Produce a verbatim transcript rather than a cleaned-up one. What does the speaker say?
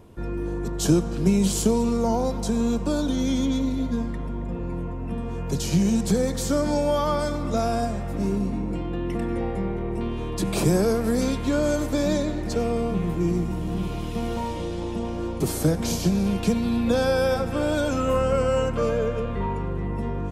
It took me so long to believe that you take someone like me to carry your victory. Perfection can never